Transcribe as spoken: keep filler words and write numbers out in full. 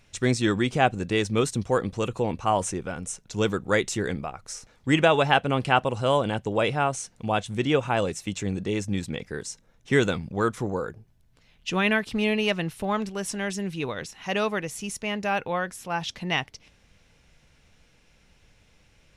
which brings you a recap of the day's most important political and policy events, delivered right to your inbox. Read about what happened on Capitol Hill and at the White House, and watch video highlights featuring the day's newsmakers. Hear them word for word. Join our community of informed listeners and viewers. Head over to c span dot org slash connect